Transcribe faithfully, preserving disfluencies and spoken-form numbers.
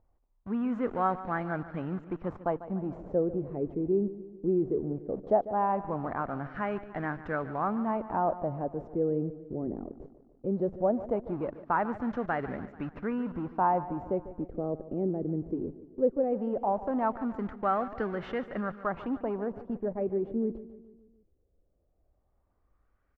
We use it while flying on planes because flights can be so dehydrating. We use it when we feel jet lagged, when we're out on a hike, and after a long night out that has us feeling worn out. In just one stick, you get five essential vitamins, B three, B five, B six, B twelve, and vitamin C. Liquid I V also now comes in twelve delicious and refreshing flavors to keep your hydration routine